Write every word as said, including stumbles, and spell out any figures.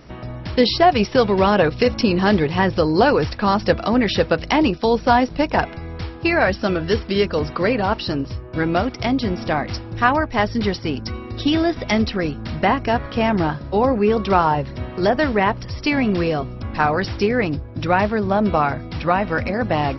The Chevy Silverado fifteen hundred has the lowest cost of ownership of any full-size pickup. Here are some of this vehicle's great options: remote engine start, power passenger seat, keyless entry, backup camera, four-wheel drive, leather-wrapped steering wheel, power steering, driver lumbar, driver airbag,